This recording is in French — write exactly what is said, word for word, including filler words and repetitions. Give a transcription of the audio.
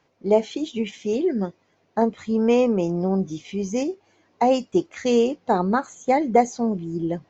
L'affiche du film, imprimée mais non diffusée, a été créée par Martial Dassonville.